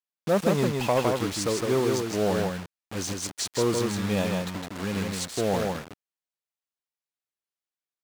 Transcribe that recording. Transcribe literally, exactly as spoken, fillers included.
Nothing in poverty so ill is born as is exposing men to winning scorn.